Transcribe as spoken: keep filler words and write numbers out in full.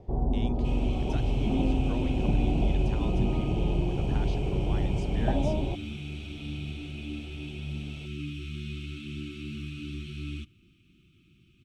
Incorporated. It's actually the most growing company in need of talented people with a passion for wine and spirits.